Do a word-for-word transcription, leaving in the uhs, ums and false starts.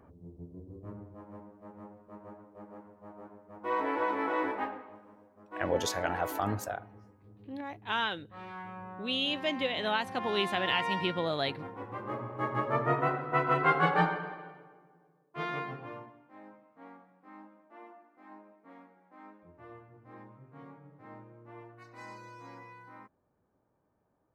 And we're just going to have fun with that. All right. Um, we've been doing, in the last couple of weeks, I've been asking people to like,